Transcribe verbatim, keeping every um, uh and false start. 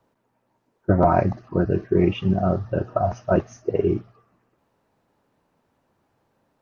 Provide for the creation of the classified state.